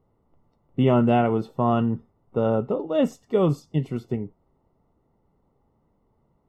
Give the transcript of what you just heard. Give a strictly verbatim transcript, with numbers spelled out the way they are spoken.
beyond that, it was fun. The the list goes interesting